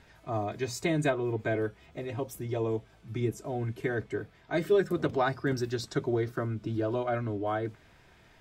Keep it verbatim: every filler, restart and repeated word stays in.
uh, just stands out a little better, and it helps the yellow be its own character. I feel like with the black rims, it just took away from the yellow. I don't know why.